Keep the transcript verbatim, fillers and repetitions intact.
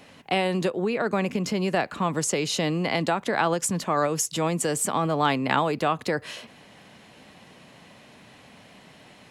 And we are going to continue that conversation. And Doctor Alex Notaros joins us on the line now, a doctor